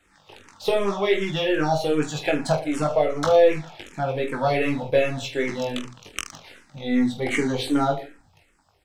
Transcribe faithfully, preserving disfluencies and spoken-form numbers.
So the way he did it also is just kind of tuck these up out of the way, kind of make a right angle bend straight in, and just make sure they're snug.